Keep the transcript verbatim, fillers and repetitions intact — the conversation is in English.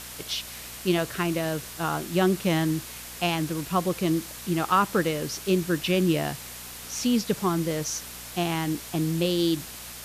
which, you know, kind of uh, Youngkin and the Republican, you know, operatives in Virginia seized upon this and and made